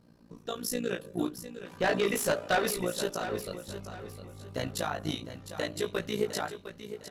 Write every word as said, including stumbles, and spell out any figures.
उत्तम सिंग राजपूत या गेली सत्तावीस वर्ष चालवतात. त्यांच्या आधी त्यांचे पती हे चार